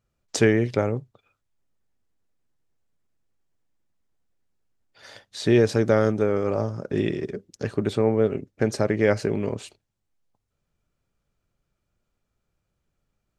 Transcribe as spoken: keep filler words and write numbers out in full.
Sí, claro. Sí, exactamente, de ¿verdad? Y es curioso ver- pensar que hace unos